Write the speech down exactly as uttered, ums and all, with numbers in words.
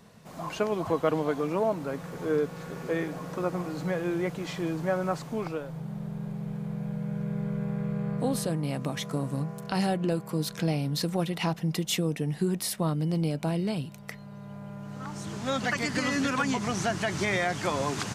przewodu pokarmowego, żołądek, poza tym jakieś zmiany na skórze. Also near Boszkowo, I heard locals' claims of what had happened to children who had swum in the nearby lake. No takie normalnie po prostu takie jako